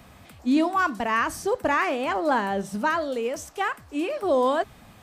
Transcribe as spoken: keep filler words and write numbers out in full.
E um abraço para elas, Valesca e Rô.